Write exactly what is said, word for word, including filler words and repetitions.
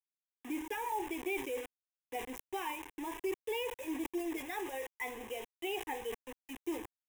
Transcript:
The sum of the digits, that is five, must be placed in between the number and we get three hundred fifty-two.